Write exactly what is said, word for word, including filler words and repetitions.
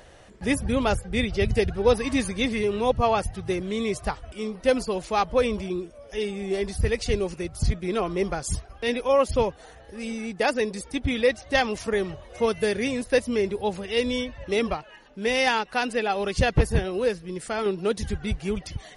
This bill must be rejected because it is giving more powers to the minister in terms of appointing and selection of the tribunal members. And also, it doesn't stipulate time frame for the reinstatement of any member, mayor, councillor or chairperson who has been found not to be guilty.